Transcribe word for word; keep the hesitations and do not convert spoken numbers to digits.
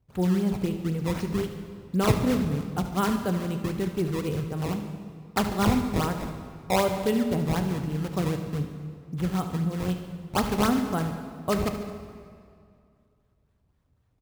Purnia state university Northridge میں Afghan communicator کے زیر اہتمام افغان آرٹ اور فلم تہوار میں بھی مقرر ہوئی، جہاں انہوں نے افغان فن اور